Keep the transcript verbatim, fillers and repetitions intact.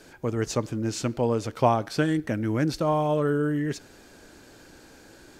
whether it's something as simple as a clog sink, a new install, or your